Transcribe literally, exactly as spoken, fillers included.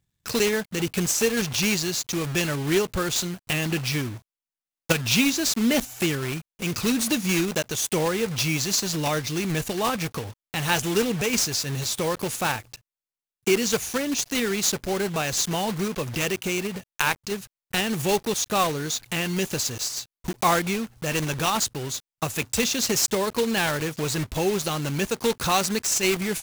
clear that he considers Jesus to have been a real person and a Jew. The Jesus myth theory includes the view that the story of Jesus is largely mythological and has little basis in historical fact. It is a fringe theory supported by a small group of dedicated, active, and vocal scholars and mythicists who argue that in the Gospels, a fictitious historical narrative was imposed on the mythical cosmic savior